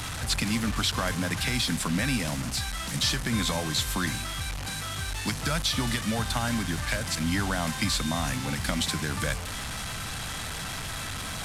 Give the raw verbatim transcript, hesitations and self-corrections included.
can even prescribe medication for many ailments, and shipping is always free. With Dutch, you'll get more time with your pets and year-round peace of mind when it comes to their vet